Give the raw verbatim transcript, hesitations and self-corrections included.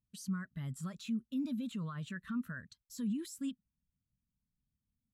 Smart beds let you individualize your comfort, so you sleep